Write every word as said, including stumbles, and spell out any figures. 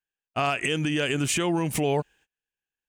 uh, in the uh, in the showroom floor.